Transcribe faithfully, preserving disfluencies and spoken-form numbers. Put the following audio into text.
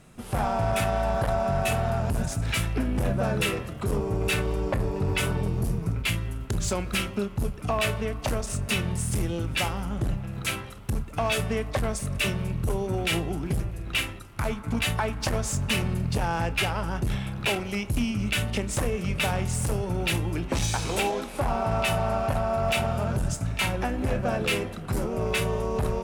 Fast and never let go. Some people put all their trust in silver, put all their trust in gold. I put I trust in Jah, only He can save my soul. I hold fast, I'll never let go.